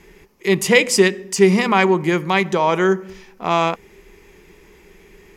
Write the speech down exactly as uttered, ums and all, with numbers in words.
and takes it, to him I will give my daughter. Uh,